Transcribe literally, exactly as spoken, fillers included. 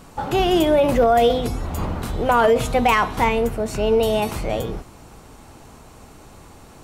What do you enjoy most about playing for Sydney F C?